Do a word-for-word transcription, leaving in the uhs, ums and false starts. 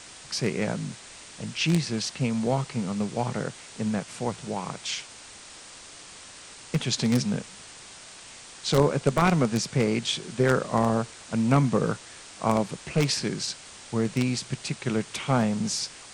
six a.m., and Jesus came walking on the water in that fourth watch. Interesting, isn't it? So at the bottom of this page, there are a number of places where these particular times